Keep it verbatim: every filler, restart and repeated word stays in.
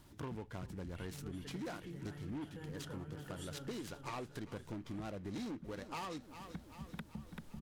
provocati dagli arresti domiciliari, detenuti che escono per fare la spesa, altri per continuare a delinquere, altri